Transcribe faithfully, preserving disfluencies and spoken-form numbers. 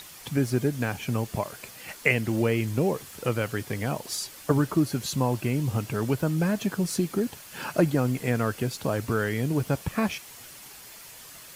visited national park, and way north of everything else. A reclusive small game hunter with a magical secret, a young anarchist librarian with a passion